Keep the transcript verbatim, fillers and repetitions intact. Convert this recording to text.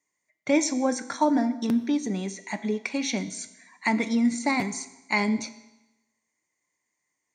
This was common in business applications and in science and